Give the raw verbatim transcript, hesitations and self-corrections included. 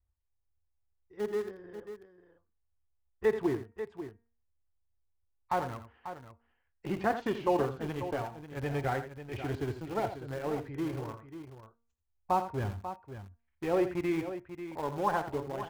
It, it, it, it, it's weird. It's weird. I don't know. I don't know. He touched his shoulder, and then he fell. And then the guy issued a citizen's arrest. And the L A P D who are, fuck them. Fuck them. The L A P D or more have to go to life